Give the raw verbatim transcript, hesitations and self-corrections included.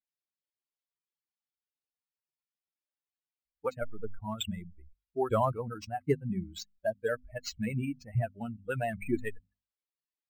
Whatever the cause may be, for dog owners that get the news that their pets may need to have one limb amputated,